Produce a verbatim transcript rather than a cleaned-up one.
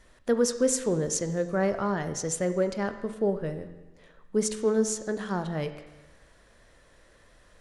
There was wistfulness in her grey eyes as they went out before her, wistfulness and heartache.